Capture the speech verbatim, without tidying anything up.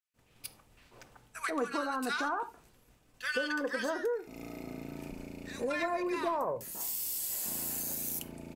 Then we put on the top, turn on the compressor, and away we go.